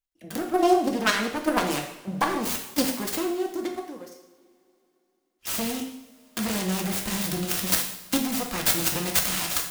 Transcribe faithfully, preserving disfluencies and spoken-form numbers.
Grupuje indywidualne patowanie. Bądź исключение to депатуваш. Все време е да станеш да мислиш и да започнеш да мечтаеш.